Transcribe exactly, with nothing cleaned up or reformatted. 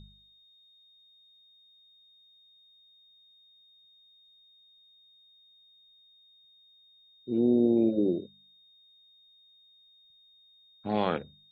おお、はい。